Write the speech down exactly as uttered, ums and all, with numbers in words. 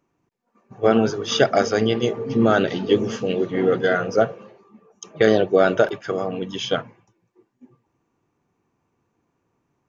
Ubuhanuzi bushya azanye ni uko Imana igiye gufungura ibiganza by'Abanyarwanda ikabaha umugisha.